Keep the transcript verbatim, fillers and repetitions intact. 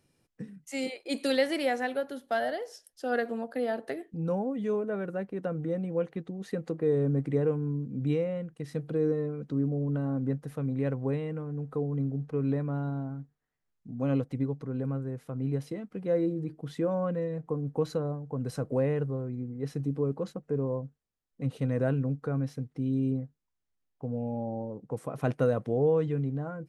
Sí, ¿y tú les dirías algo a tus padres sobre cómo criarte? No, yo la verdad que también, igual que tú, siento que me criaron bien, que siempre tuvimos un ambiente familiar bueno, nunca hubo ningún problema, bueno, los típicos problemas de familia siempre, que hay discusiones con cosas, con desacuerdos y, y ese tipo de cosas, pero en general nunca me sentí como con fa- falta de apoyo ni nada.